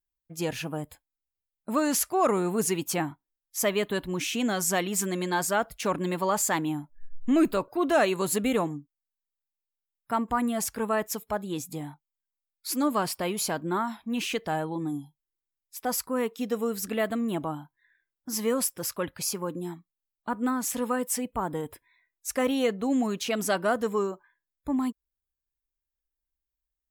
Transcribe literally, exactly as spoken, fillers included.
Держивает. «Вы скорую вызовите», — советует мужчина с зализанными назад черными волосами. «Мы-то куда его заберем?» Компания скрывается в подъезде. Снова остаюсь одна, не считая луны. С тоской окидываю взглядом небо. Звезд-то сколько сегодня. Одна срывается и падает. Скорее думаю, чем загадываю. Помоги.